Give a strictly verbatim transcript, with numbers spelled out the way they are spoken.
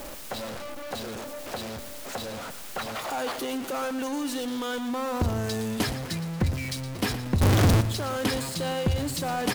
I think I'm losing my mind, trying to stay inside